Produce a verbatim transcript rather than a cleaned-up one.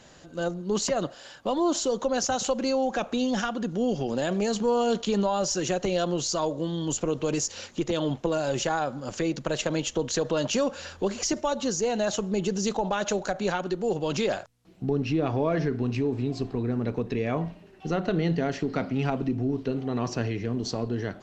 Luciano, vamos começar sobre o capim rabo de burro, né? Mesmo que nós já tenhamos alguns produtores que tenham já feito praticamente todo o seu plantio, o que, que se pode dizer, né, sobre medidas de combate ao capim rabo de burro? Bom dia. Bom dia, Roger. Bom dia, ouvintes do programa da Cotriel. Exatamente, eu acho que o capim rabo de burro, tanto na nossa região do Sal do Jacu